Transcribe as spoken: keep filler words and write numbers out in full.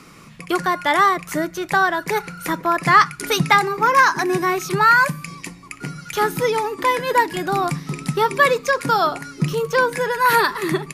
よかったら通知登録、サポーター、Twitter のフォローお願いします。キャスよんかいめだけど、やっぱりちょっと緊張するな